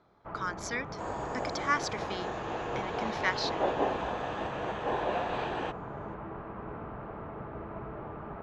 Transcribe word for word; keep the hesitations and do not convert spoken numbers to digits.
Concert, a catastrophe, and a confession.